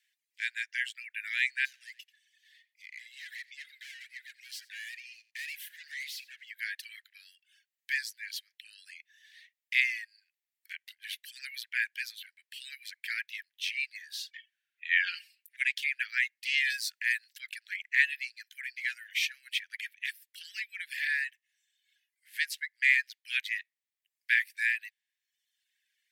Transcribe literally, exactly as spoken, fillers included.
and that there's no denying that. Like, you can you can go and you can listen to any any former A C W guy talk about business with Paulie, and there's Paulie was a bad businessman, but Paulie was a goddamn genius. Yeah. When it came to ideas and fucking like editing and putting together a show and shit, like if if Paulie would have had Vince McMahon's budget back then,